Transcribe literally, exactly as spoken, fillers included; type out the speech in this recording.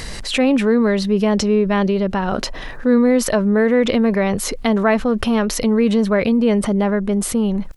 Strange rumors began to be bandied about, rumors of murdered immigrants and rifled camps in regions where Indians had never been seen.